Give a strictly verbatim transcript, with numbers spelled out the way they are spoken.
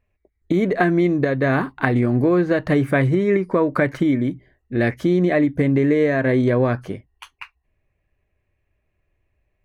Idi Amin Dada aliongoza taifa hili kwa ukatili, lakini alipendelea raia wake.